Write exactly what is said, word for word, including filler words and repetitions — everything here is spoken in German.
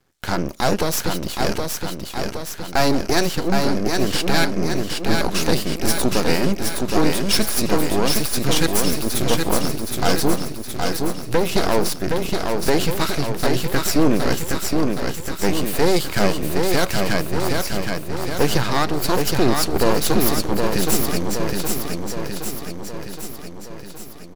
kann all das richtig werden. Ein ehrlicher Umgang mit ihren Stärken und auch Schwächen ist souverän und schützt sie davor, sich zu verschätzen und zu überfordern. Also, also, welche Ausbildung, welche fachlichen Qualifikationen, welche Fähigkeiten, Fertigkeiten, welche Hard- und Soft-Skills oder sonstige Kompetenzen bringen.